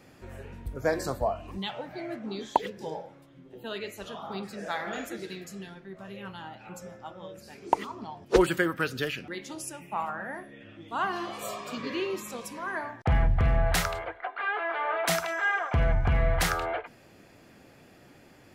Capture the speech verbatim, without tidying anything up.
event so far? Networking with new people. I feel like it's such a quaint environment, so getting to know everybody on an intimate level has been phenomenal. What was your favorite presentation? Rachel so far, but T B D still tomorrow.